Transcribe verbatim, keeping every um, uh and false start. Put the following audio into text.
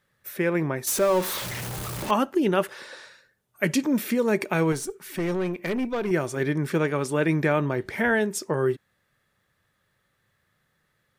failing myself. Oddly enough, I didn't feel like I was failing anybody else. I didn't feel like I was letting down my parents or